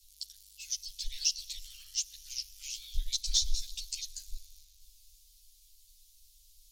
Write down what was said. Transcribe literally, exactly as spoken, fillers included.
Sus contenidos continúan en los primeros números de la revista Sargento Kirk.